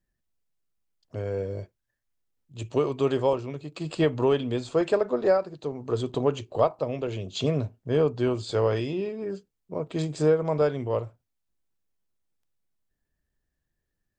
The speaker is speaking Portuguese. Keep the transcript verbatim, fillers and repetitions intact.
É, depois o Dorival Júnior que, que quebrou ele mesmo foi aquela goleada que tom- o Brasil tomou de quatro a um da Argentina. Meu Deus do céu, aí o que quiseram mandar ele embora.